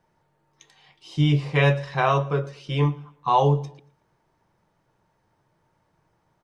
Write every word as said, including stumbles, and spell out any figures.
He had helped him out